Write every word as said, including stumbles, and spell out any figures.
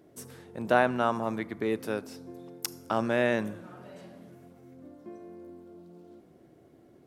In deinem Namen haben wir gebetet. Amen.